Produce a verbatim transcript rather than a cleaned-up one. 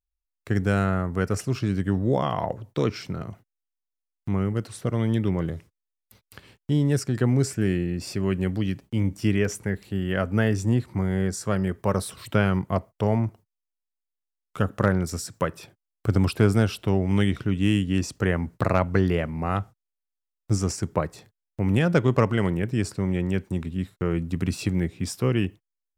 Когда вы это слушаете, такие: вау, точно, мы в эту сторону не думали. И несколько мыслей сегодня будет интересных, и одна из них мы с вами порассуждаем о том, как правильно засыпать. Потому что я знаю, что у многих людей есть прям проблема засыпать. У меня такой проблемы нет, если у меня нет никаких депрессивных историй.